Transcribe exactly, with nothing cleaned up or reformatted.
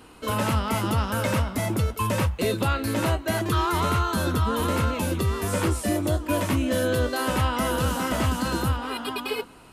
එවන්නද ආදරේ සුසුමක තියලා